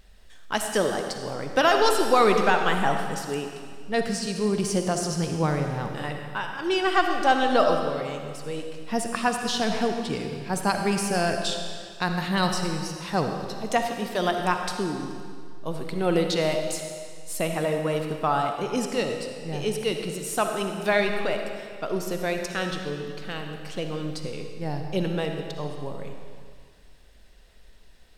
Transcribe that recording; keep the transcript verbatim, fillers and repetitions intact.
I still like to worry, but I wasn't worried about my health this week. No, because you've already said that's something you worry about. No, I, I mean, I haven't done a lot of worrying this week. Has has the show helped you? Has that research and the how-tos helped? I definitely feel like that tool of acknowledge it, say hello, wave goodbye, it is good. Yeah. It is good because it's something very quick, but also very tangible that you can cling on to yeah. in a moment of worry.